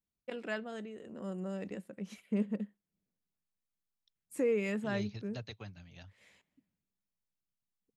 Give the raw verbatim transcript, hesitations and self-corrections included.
El Real Madrid no, no debería estar ahí. Sí, Y le dije, exacto. date cuenta, amiga.